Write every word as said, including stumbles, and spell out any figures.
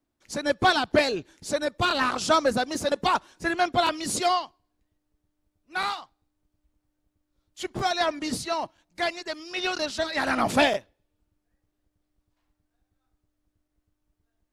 Ce n'est pas l'appel, ce n'est pas l'argent, mes amis, ce n'est pas, ce n'est même pas la mission. Non. Tu peux aller en mission, gagner des millions de gens et aller en enfer.